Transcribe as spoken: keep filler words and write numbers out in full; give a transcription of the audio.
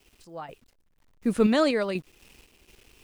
light, who familiarly